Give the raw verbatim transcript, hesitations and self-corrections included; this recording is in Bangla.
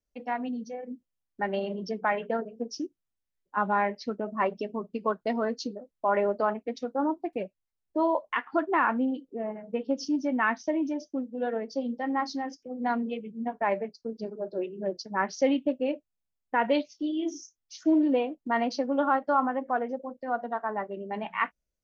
এটা আমি নিজের মানে নিজের বাড়িতেও দেখেছি। আমার ছোট ভাইকে ভর্তি করতে হয়েছিল, পরে ও তো অনেকটা ছোট আমার থেকে। তো এখন না আমি আহ, দেখেছি যে নার্সারি যে স্কুলগুলো রয়েছে, ইন্টারন্যাশনাল স্কুল নাম দিয়ে বিভিন্ন প্রাইভেট স্কুল যেগুলো তৈরি হয়েছে নার্সারি থেকে, তাদের ফিজ শুনলে মানে সেগুলো হয়তো আমাদের কলেজে পড়তে অত টাকা লাগেনি, মানে